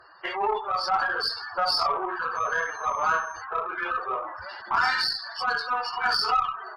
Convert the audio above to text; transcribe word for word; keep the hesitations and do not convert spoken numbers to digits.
Tem outras áreas da saúde, da tarefa, do trabalho, da primeira plano. Mas só estamos começando.